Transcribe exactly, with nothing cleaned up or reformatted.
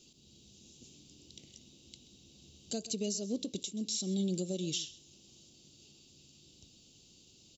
Как тебя зовут и почему ты со мной не говоришь?